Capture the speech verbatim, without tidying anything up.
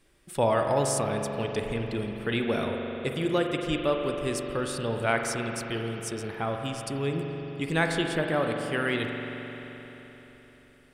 Far, all signs point to him doing pretty well. If you'd like to keep up with his personal vaccine experiences and how he's doing, you can actually check out a curated